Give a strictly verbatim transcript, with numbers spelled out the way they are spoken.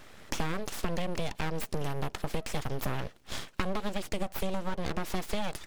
plant, von dem die ärmsten Länder profitieren sollen. Andere wichtige Ziele wurden aber verfehlt,